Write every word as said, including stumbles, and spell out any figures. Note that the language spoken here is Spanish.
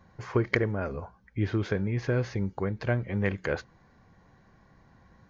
Fue cremado, y sus cenizas se encuentran en el castillo.